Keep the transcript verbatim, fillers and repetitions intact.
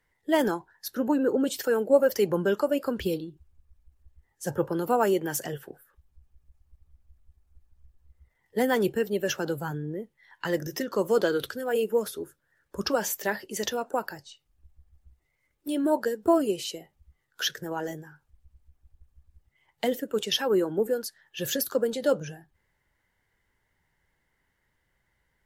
Leno, spróbujmy umyć twoją głowę w tej bąbelkowej kąpieli. Zaproponowała jedna z elfów. Lena niepewnie weszła do wanny, ale gdy tylko woda dotknęła jej włosów, poczuła strach i zaczęła płakać. Nie mogę, boję się, krzyknęła Lena. Elfy pocieszały ją, mówiąc, że wszystko będzie dobrze.